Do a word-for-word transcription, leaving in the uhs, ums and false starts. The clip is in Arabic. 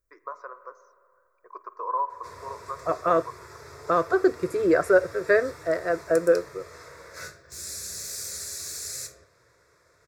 مثلا بس يعني كنت بتقراه في الطرق بس أ- أ- اعتقد كتير اصل فاهم. أ- أ- أ-